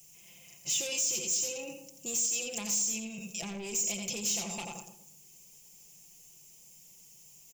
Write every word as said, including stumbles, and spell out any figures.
Sri Sit-Sing, Nissim Nassim Aris, and Tay Xiaohua.